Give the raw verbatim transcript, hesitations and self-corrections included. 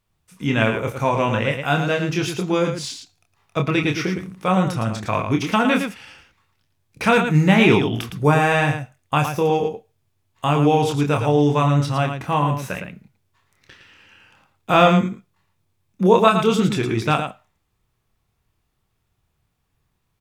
you know, of card on it, and then just the words obligatory Valentine's card, which kind of kind of nailed where I thought I was with the whole Valentine card thing. Um, what that doesn't do is that